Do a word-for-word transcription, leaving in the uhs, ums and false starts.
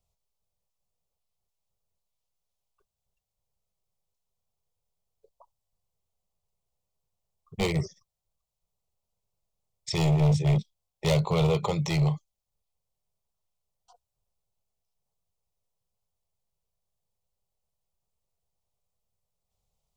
Eh, sí, sí, sí, de acuerdo contigo.